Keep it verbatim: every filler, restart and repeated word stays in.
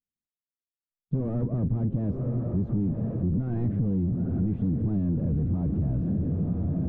So our, our podcast this week was not actually initially planned as a podcast.